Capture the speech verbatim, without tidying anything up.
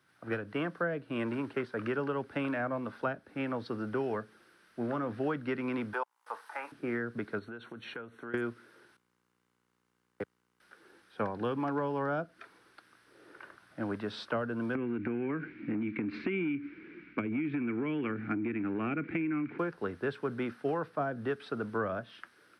I've got a damp rag handy in case I get a little paint out on the flat panels of the door. We want to avoid getting any buildup of paint here because this would show through. So I'll load my roller up, and we just start in the middle of the door, and you can see by using the roller, I'm getting a lot of paint on quickly. This would be four or five dips of the brush.